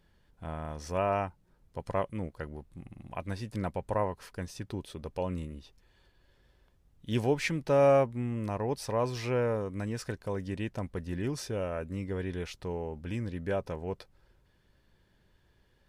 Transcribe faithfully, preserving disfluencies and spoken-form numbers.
э, за поправ... ну, как бы, относительно поправок в Конституцию, дополнений. И, в общем-то, народ сразу же на несколько лагерей там поделился. Одни говорили, что, блин, ребята, вот